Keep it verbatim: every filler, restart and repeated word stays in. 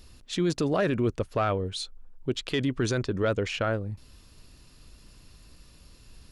She was delighted with the flowers, which Kitty presented rather shyly.